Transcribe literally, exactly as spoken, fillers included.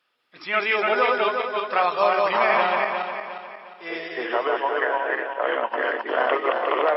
El señor Diego Colón, trabajador de primera. Eh, sabemos que sabemos que